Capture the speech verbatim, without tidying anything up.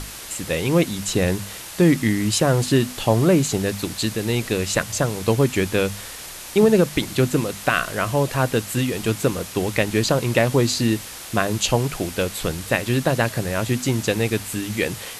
是的，因为以前对于像是同类型的组织的那个想象，我都会觉得，因为那个饼就这么大，然后它的资源就这么多，感觉上应该会是蛮冲突的存在，就是大家可能要去竞争那个资源，